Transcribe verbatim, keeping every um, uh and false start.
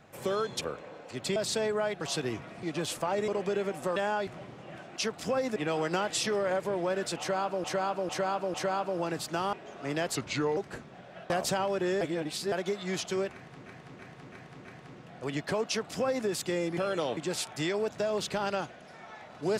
Third, T S A right university. You're just fighting a little bit of adversity. Now, your play that, you know, we're not sure ever when it's a travel, travel, travel, travel, when it's not. I mean, that's a joke. That's how it is. You know, you got to get used to it. When you coach or play this game, you just deal with those kind of whistles.